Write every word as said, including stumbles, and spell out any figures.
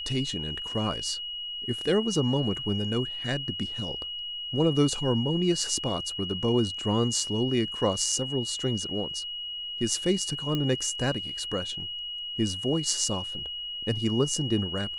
expectation and cries. If there was a moment when the note had to be held, one of those harmonious spots where the bow is drawn slowly across several strings at once, his face took on an ecstatic expression, his voice softened, and he listened in rapt